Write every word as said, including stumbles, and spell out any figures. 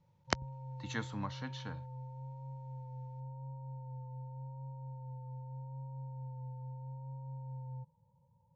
Ты че, сумасшедшая?